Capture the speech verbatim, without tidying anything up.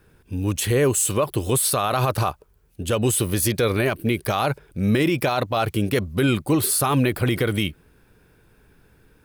مجھے اس وقت غصہ آ رہا تھا جب اس وزیٹر نے اپنی کار میری کار پارکنگ کے بالکل سامنے کھڑی کر دی۔